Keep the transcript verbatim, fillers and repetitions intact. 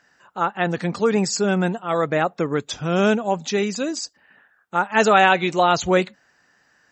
uh, and the concluding sermon are about the return of Jesus. Uh, as I argued last week,